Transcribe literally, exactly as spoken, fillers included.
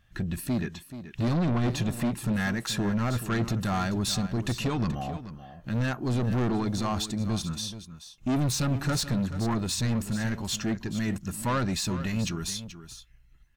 could defeat it. The only way to defeat fanatics who were not afraid to die was simply to kill them all, and that was a brutal, exhausting business. Even some Kuskans bore the same fanatical streak that made the Farthi so dangerous.